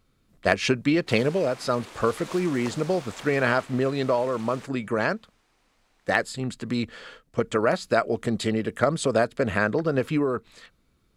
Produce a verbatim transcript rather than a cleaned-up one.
That should be attainable. That sounds perfectly reasonable. The three point five million dollars monthly grant, that seems to be put to rest. That will continue to come. So that's been handled. And if you were